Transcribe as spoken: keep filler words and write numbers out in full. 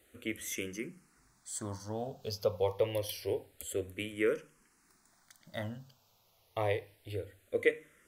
keeps changing. So row is the bottommost row, so B here and I here. Okay,